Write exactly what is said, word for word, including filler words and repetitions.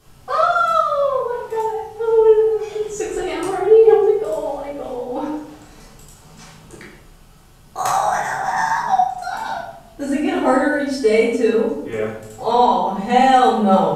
Oh my god, oh, it's six A M already. I have to go, I go. Oh, does it get harder each day too? Yeah. Oh, hell no.